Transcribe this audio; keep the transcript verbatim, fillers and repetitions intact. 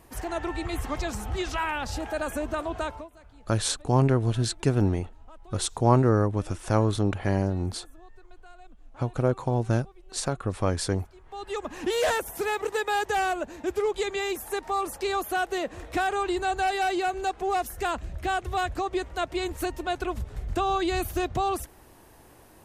Na drugim miejscu, chociaż zbliża się teraz Danuta Kozak. I squander what is given me, a squanderer with a thousand hands. How could I call that sacrificing? Jest srebrny medal! Drugie miejsce polskiej osady. Karolina Naja i Anna Puławska. K dwa kobiet na pięćset metrów. To jest Polska.